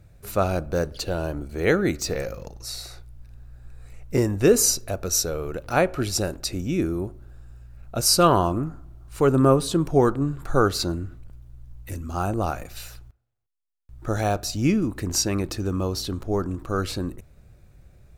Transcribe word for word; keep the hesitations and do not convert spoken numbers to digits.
Five Bedtime Fairy Tales. In this episode, I present to you a song for the most important person in my life. Perhaps you can sing it to the most important person